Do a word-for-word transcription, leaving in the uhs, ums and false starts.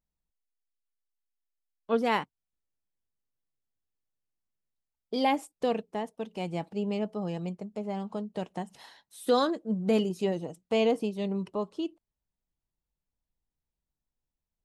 O sea, las tortas, porque allá primero, pues obviamente empezaron con tortas, son deliciosas, pero sí son un poquito.